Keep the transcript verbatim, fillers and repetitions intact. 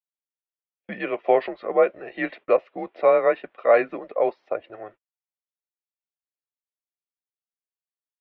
Für ihre Forschungsarbeiten erhielt Blasco zahlreiche Preise und Auszeichnungen.